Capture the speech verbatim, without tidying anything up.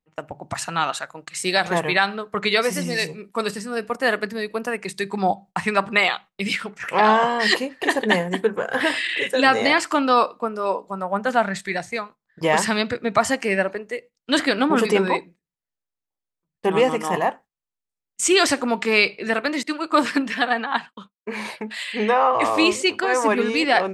tampoco pasa nada, o sea, con que sigas claro. respirando. Porque yo a veces, sí, sí, me, sí. cuando estoy haciendo deporte, de repente me doy cuenta de que estoy como haciendo apnea. Y digo, ¿pero qué Ah, ¿qué? ¿Qué es apnea? Disculpa. ¿Qué es la apnea? apnea es cuando, cuando, cuando aguantas la respiración. Ya. Pues a mí me pasa que de repente... No es que no me ¿Mucho olvido tiempo? de... ¿Te olvidas no, no, de exhalar? No. Sí, o sea, como que de repente estoy muy concentrada en algo. No, físico, se me olvida.